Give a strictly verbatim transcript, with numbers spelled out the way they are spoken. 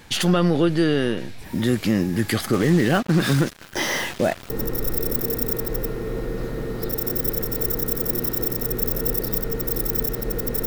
Je tombe amoureux de, de, de Kurt Cobain déjà. Ouais.